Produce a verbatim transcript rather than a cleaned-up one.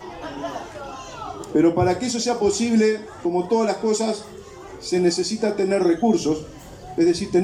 Pero para que eso sea posible, como todas las cosas, se necesita tener recursos, es decir, tener